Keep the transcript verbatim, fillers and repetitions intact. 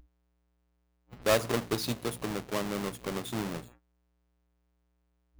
Das golpecitos como cuando nos conocimos.